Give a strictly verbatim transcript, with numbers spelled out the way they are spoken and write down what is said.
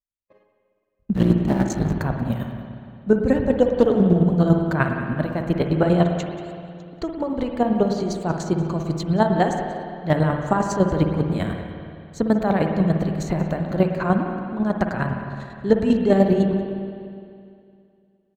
Berita selengkapnya. Beberapa dokter umum mengeluhkan mereka tidak dibayar cukup untuk memberikan dosis vaksin covid sembilan belas dalam fase berikutnya. Sementara itu, Menteri Kesehatan Greg Hunt mengatakan lebih dari